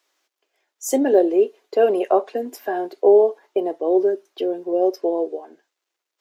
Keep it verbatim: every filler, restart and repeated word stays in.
Similarly, Tony Auckland found ore in a boulder during World War One.